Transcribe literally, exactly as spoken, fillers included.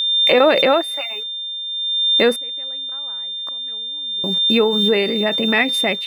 Eu, eu sei. Eu sei pela embalagem. Como eu uso, e eu uso ele já tem mais de sete